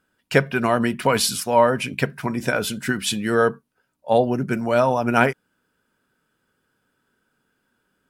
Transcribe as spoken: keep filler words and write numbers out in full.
kept an army twice as large and kept twenty thousand troops in Europe, all would have been well. I mean, I